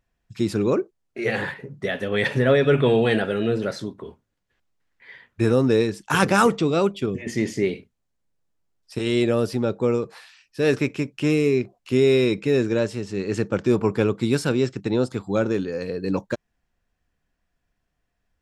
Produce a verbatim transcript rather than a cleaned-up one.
¿Que hizo el gol? Ya, ya te voy a, te la voy a ver como buena, pero no es Brazuco. ¿De dónde es? Ah, Gaucho, Gaucho. Sí, sí, sí. Sí, no, sí me acuerdo. ¿Sabes qué, qué, qué, qué, qué desgracia ese, ese partido? Porque lo que yo sabía es que teníamos que jugar del, eh, de local.